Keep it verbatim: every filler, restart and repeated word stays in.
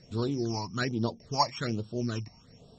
or maybe not quite showing the form they